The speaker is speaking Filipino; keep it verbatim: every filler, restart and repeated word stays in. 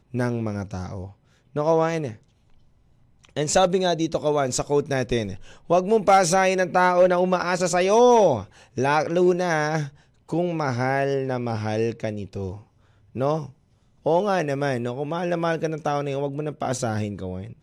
ng mga tao. No, kawan? And sabi nga dito, kawan, sa quote natin, huwag mong pasahin ng tao na umaasa sa'yo, lalo na kung mahal na mahal ka nito. No? Oo nga naman, no? Kung mahal na mahal ka ng tao na yun, huwag mo nang paasahin, kawan.